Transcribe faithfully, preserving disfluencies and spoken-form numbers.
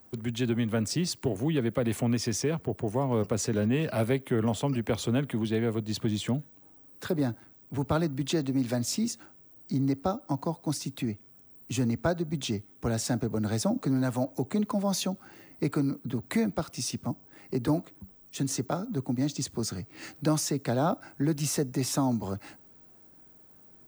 Votre budget deux mille vingt-six, pour vous, il n'y avait pas les fonds nécessaires pour pouvoir passer l'année avec l'ensemble du personnel que vous avez à votre disposition? Très bien. Vous parlez de budget deux mille vingt-six, il n'est pas encore constitué. Je n'ai pas de budget, pour la simple et bonne raison que nous n'avons aucune convention et que nous, d'aucun participant. Et donc, je ne sais pas de combien je disposerai. Dans ces cas-là, le dix-sept décembre,